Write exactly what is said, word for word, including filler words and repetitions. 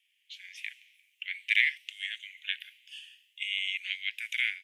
O sea, decía, tú entregas tu vida completa y no hay vuelta atrás.